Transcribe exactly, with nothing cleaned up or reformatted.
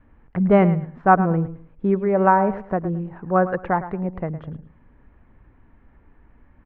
And then, suddenly, he realized that he was attracting attention.